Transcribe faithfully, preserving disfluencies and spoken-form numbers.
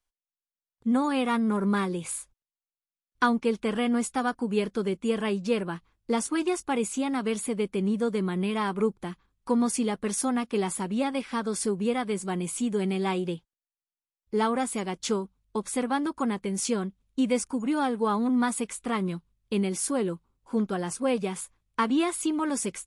No eran normales. Aunque el terreno estaba cubierto de tierra y hierba, las huellas parecían haberse detenido de manera abrupta, como si la persona que las había dejado se hubiera desvanecido en el aire. Laura se agachó, observando con atención, y descubrió algo aún más extraño. En el suelo, junto a las huellas, había símbolos extraños